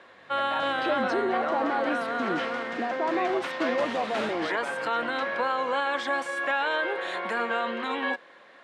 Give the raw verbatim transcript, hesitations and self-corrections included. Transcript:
Жасқанып ала жастан даламның